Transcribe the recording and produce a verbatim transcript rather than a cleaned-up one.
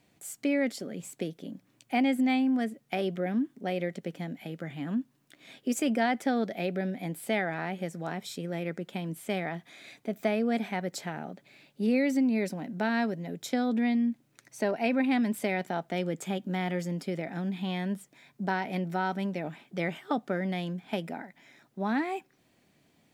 spiritually speaking. And his name was Abram, later to become Abraham. You see, God told Abram and Sarai, his wife, she later became Sarah, that they would have a child. Years and years went by with no children. So Abraham and Sarah thought they would take matters into their own hands by involving their, their helper named Hagar. Why?